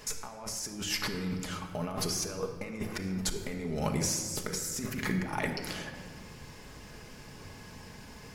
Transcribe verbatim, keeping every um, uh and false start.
Our sales training on how to sell anything to anyone is specific guide